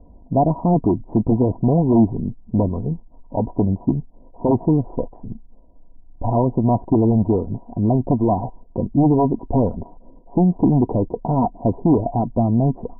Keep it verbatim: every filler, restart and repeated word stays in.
that a hybrid should possess more reason, memory, obstinacy, social reflection, powers of muscular endurance, and length of life than either of its parents seems to indicate that art has here outdone nature.